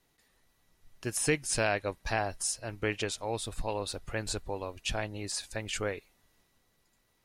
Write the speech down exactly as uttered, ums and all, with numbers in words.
The zigzag of paths and bridges also follows a principle of Chinese Feng Shui.